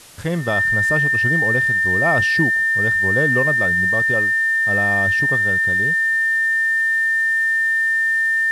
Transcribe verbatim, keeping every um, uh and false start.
וההכנסה של התושבים הולכת ועולה, השוק הולך ועולה, לא נדל"ן, דיברתי על, על השוק הכלכלי.